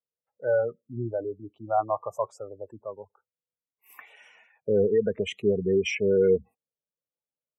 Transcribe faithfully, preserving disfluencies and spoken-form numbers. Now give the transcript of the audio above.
művelődni kívánnak a szakszervezeti tagok. Érdekes kérdés.